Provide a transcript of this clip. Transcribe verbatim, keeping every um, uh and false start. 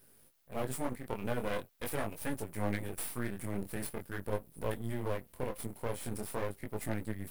And I just want people to know that if they're on the fence of joining, it's free to join the Facebook group. But like you, like put up some questions as far as people trying to give you